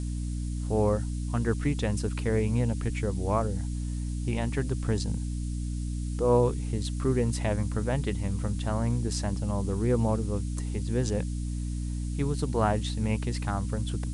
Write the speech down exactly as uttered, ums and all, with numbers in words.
For, under pretense of carrying in a pitcher of water, he entered the prison, though his prudence having prevented him from telling the sentinel the real motive of his visit, he was obliged to make his conference with the